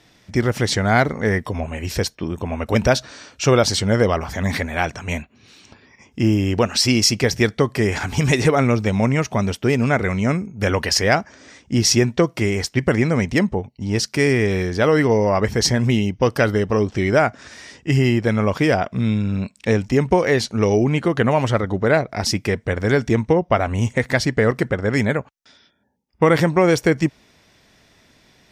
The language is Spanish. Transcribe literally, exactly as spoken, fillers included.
Y reflexionar, eh, como me dices tú, como me cuentas, sobre las sesiones de evaluación en general también. Y bueno, sí, sí que es cierto que a mí me llevan los demonios cuando estoy en una reunión, de lo que sea, y siento que estoy perdiendo mi tiempo. Y es que, ya lo digo a veces en mi podcast de productividad y tecnología, mmm, el tiempo es lo único que no vamos a recuperar, así que perder el tiempo para mí es casi peor que perder dinero. Por ejemplo, de este tipo